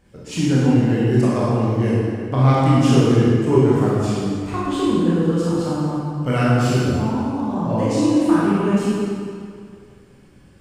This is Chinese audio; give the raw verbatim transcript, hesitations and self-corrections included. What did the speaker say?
细分工学院也找到工研院帮他定策略，做一个分析。他不是你的合作厂商吗？本来不是的。哦，但是因为法律关系。